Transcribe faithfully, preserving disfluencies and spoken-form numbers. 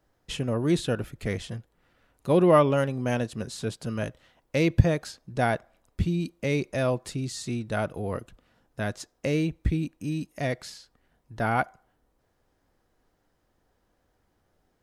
or recertification, go to our learning management system at apex dot paltc dot org. That's A P E X dot